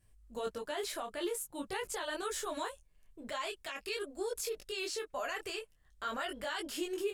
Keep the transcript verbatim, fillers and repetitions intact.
গতকাল সকালে স্কুটার চালানোর সময় গায়ে কাকের গু ছিটকে এসে পড়াতে আমার গা ঘিনঘিন